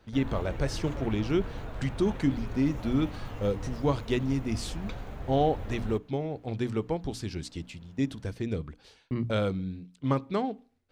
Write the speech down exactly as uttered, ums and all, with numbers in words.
lié par la passion pour les jeux, plutôt que l'idée de euh, pouvoir gagner des sous en développement, en développant pour ces jeux, ce qui est une idée tout à fait noble. Mmh. Euh, maintenant,